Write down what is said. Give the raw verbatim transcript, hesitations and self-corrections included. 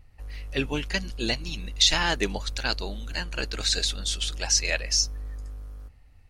El volcán Lanín ya ha demostrado un gran retroceso en sus glaciares.